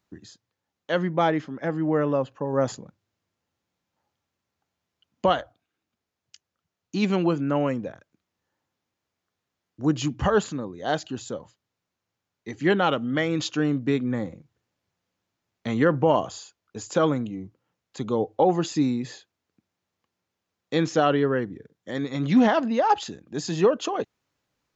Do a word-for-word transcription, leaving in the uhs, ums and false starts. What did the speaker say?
Everybody from everywhere loves pro wrestling. But even with knowing that, would you personally ask yourself, if you're not a mainstream big name and your boss is telling you to go overseas in Saudi Arabia, and, and you have the option, this is your choice.